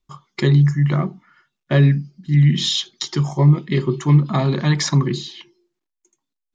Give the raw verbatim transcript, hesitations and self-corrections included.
Caligula Albinus quitte Rome et retourne à Alexandrie.